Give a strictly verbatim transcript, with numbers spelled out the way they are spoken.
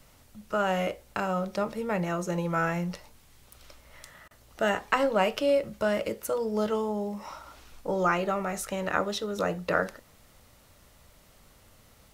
but oh, don't pay my nails any mind. But I like it, but it's a little light on my skin. I wish it was like dark.